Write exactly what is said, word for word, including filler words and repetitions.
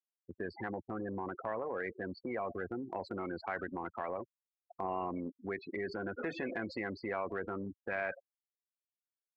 with this Hamiltonian Monte Carlo, or H M C algorithm, also known as hybrid Monte Carlo, um, which is an efficient M C M C algorithm that